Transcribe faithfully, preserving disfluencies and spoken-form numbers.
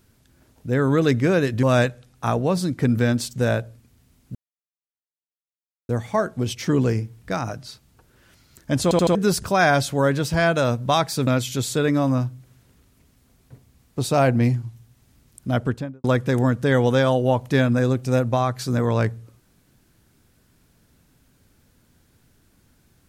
They were really good at doing it, but I wasn't convinced that their heart was truly God's. And so, so I did this class where I just had a box of nuts just sitting on the beside me, and I pretended like they weren't there. Well, they all walked in, they looked at that box, and they were like,